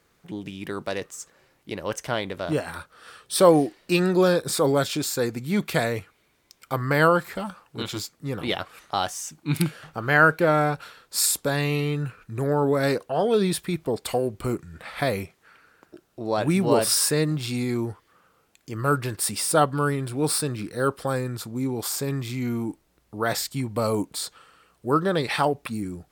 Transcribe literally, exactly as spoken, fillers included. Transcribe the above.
leader, but it's, you know, it's kind of a... Yeah. So England, so let's just say the U K, America, which mm-hmm. is, you know... Yeah, us. America, Spain, Norway, all of these people told Putin, hey, what, we what? will send you emergency submarines, we'll send you airplanes, we will send you rescue boats, we're going to help you